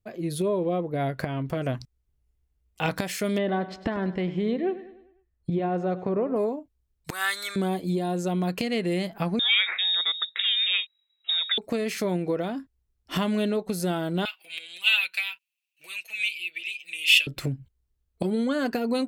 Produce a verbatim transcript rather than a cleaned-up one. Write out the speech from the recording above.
izooba bwa Kampala. Akashomera kitantehiire yaza kororo bwanyuma yaza Makerere aho kweshongora hamwe n'okuzaana omu mwaka gw'enkumi ibiri n'ishatu. Omu mwaka